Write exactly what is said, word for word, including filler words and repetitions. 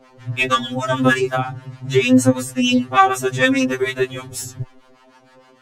Ito ang unang balita. James Agustin para sa G M A Integrated News.